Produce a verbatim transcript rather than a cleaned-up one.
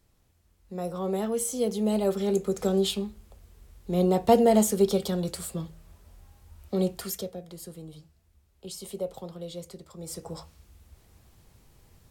Ma grand-mère aussi a du mal à ouvrir les pots de cornichons. Mais elle n'a pas de mal à sauver quelqu'un de l'étouffement. On est tous capables de sauver une vie. Il suffit d'apprendre les gestes de premier secours.